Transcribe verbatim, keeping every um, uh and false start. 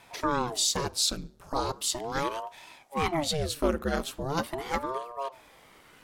Tree sets and props and lighting. Van der Zee's photographs were often heavily